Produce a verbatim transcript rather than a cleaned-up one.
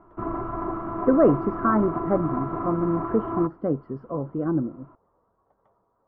The weight is highly dependent upon the nutritional status of the animal.